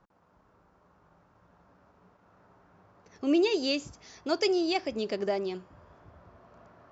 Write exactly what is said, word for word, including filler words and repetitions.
у меня есть но ты не ехать никогда не